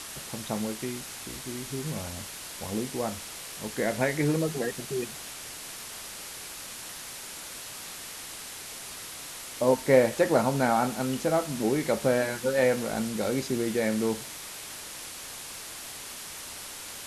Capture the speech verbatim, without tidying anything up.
song song với cái, cái, cái hướng là quản lý của anh. Ok, anh thấy cái hướng đó có vẻ cũng tươi. Ok, chắc là hôm nào anh anh set up buổi cà phê với em rồi anh gửi cái xê vê cho em luôn.